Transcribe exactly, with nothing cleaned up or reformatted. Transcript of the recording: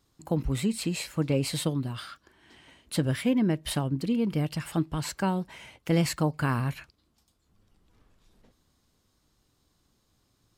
Composities voor deze zondag. Te beginnen met Psalm drieëndertig van Pascal de Lescaucaire.